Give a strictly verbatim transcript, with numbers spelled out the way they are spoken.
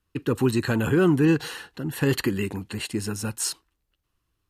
Obwohl sie keiner hören will, dann fällt gelegentlich dieser Satz.